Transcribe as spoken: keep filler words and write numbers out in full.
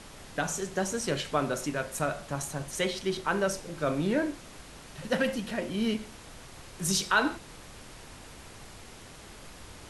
Das ist, das ist ja spannend, dass die das, das tatsächlich anders programmieren, damit die K I sich an